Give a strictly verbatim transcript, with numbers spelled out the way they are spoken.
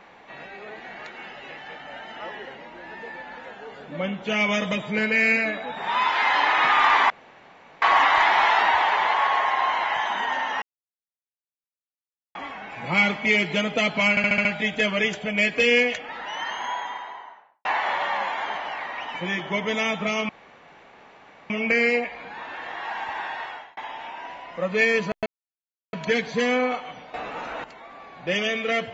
मंचावर बसलेले भारतीय जनता पार्टीचे वरिष्ठ नेते श्री गोपीनाथराव मुंडे, प्रदेश अध्यक्ष देवेंद्र